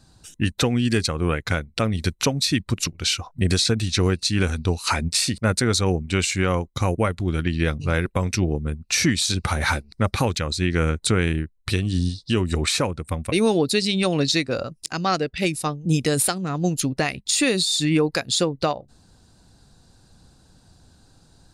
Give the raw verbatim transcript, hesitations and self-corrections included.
以中医的角度来看，当你的中气不足的时候，你的身体就会积了很多寒气，那这个时候我们就需要靠外部的力量来帮助我们祛湿排寒。那泡脚是一个最便宜又有效的方法。因为我最近用了这个阿嬷的配方，你的桑拿木竹袋，确实有感受到